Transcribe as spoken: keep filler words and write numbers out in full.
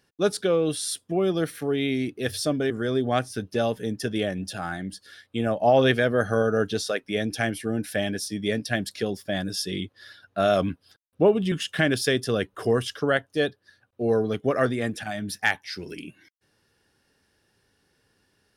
let's go spoiler free. If somebody really wants to delve into the end times, you know, all they've ever heard are just like the end times ruined fantasy, the end times killed fantasy. Um, what would you kind of say to like course correct it, or like what are the end times actually?